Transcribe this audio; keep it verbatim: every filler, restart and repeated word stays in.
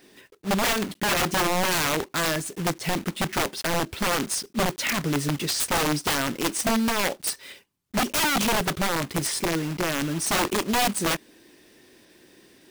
won't be ideal now as the temperature drops and the plant's metabolism just slows down. It's not, the engine of the plant is slowing down, and so it needs a